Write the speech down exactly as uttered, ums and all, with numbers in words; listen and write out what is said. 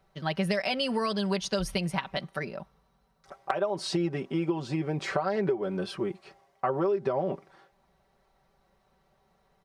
Like, is there any world in which those things happen for you? I don't see the Eagles even trying to win this week. I really don't.